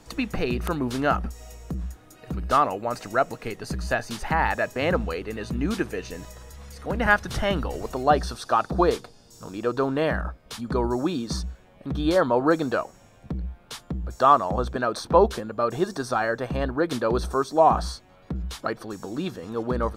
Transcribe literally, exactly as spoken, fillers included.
to be paid for moving up. If McDonnell wants to replicate the success he's had at bantamweight in his new division, he's going to have to tangle with the likes of Scott Quigg, Nonito Donaire, Hugo Ruiz, and Guillermo Rigondeaux. McDonnell has been outspoken about his desire to hand Rigondeaux his first loss, rightfully believing a win over